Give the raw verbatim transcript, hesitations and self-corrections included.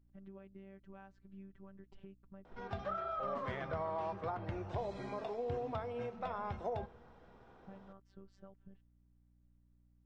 And do I dare to ask of you to undertake my pleasure? แม่ดอกลันทมรู้ไหมตาคม I'm not so selfish.